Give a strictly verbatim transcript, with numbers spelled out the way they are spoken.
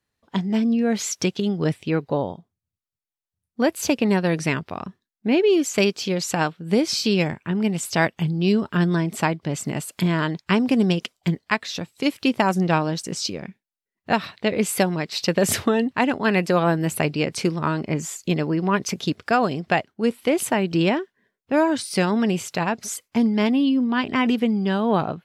and then you are sticking with your goal. Let's take another example. Maybe you say to yourself, this year, I'm going to start a new online side business and I'm going to make an extra fifty thousand dollars this year. Ugh, there is so much to this one. I don't want to dwell on this idea too long as, you know, we want to keep going. But with this idea, there are so many steps and many you might not even know of